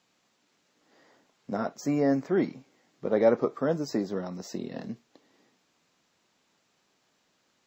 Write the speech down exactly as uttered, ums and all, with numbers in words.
not C N three, but I got to put parentheses around the C N.